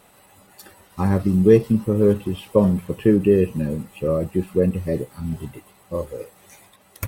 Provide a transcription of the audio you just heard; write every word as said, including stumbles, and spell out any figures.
I have been waiting for her to respond for two days now, so I just went ahead and did it for her.